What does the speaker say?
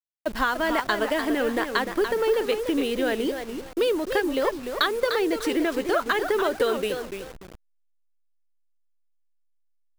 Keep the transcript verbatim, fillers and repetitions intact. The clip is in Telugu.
భావాల అవగాహన ఉన్న అద్భుతమైన వ్యక్తి మీరు అని మీ ముఖంలో అందమైన చిరునవ్వుతో అర్థమవుతోంది.